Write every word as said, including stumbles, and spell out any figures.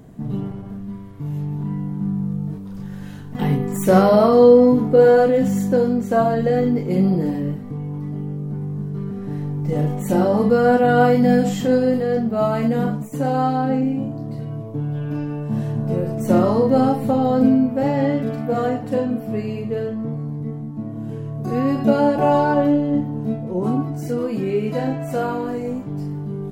Ein Zauber ist uns allen inne, der Zauber einer schönen Weihnachtszeit, der Zauber von weltweitem Frieden, überall und zu jeder Zeit.